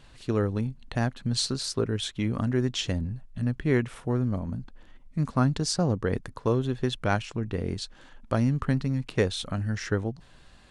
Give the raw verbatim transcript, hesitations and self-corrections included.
jocularly tapped Missus Sliderskew under the chin, and appeared, for the moment, inclined to celebrate the close of his bachelor days by imprinting a kiss on her shriveled